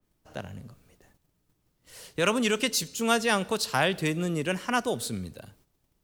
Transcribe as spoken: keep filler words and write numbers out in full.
라는 겁니다. 여러분, 이렇게 집중하지 않고 잘 되는 일은 하나도 없습니다.